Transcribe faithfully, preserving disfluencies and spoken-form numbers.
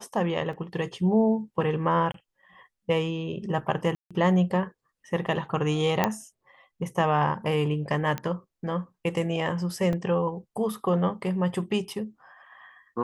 había la cultura chimú, por el mar, de ahí la parte altiplánica, cerca de las cordilleras, estaba el incanato, ¿no? Que tenía su centro Cusco, ¿no? Que es Machu Picchu.